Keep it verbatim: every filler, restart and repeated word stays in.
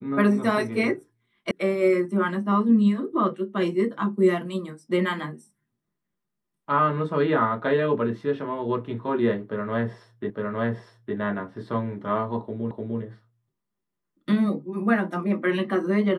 No, Pero si no sabes qué tenía. es, eh, se van a Estados Unidos o a otros países a cuidar niños de nanas. Ah, no sabía. Acá hay algo parecido llamado Working Holiday, pero no es de, pero no es de nanas, son trabajos comunes, comunes. Mm, bueno, también, pero en el caso de ella